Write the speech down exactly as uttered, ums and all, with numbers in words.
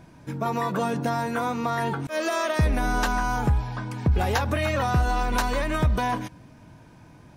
Vamos a portarnos mal. En la arena, playa privada, nadie nos ve.